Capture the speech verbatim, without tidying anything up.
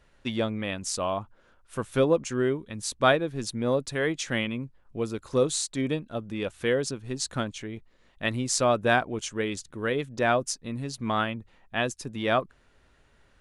the young man saw, for Philip Drew, in spite of his military training, was a close student of the affairs of his country, and he saw that which raised grave doubts in his mind as to the outcome